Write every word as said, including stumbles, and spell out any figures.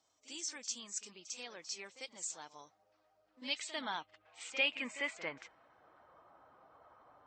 These routines can be tailored to your fitness level. Mix them up. Stay consistent.